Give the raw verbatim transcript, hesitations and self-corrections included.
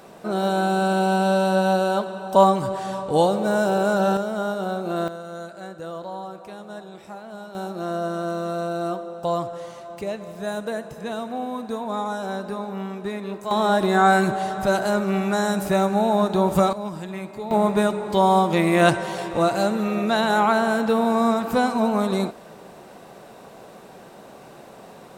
وما أدراك ما الحاقة كذبت ثمود وعاد بالقارعة فأما ثمود فأهلكوا بالطاغية وأما عاد فأهلكوا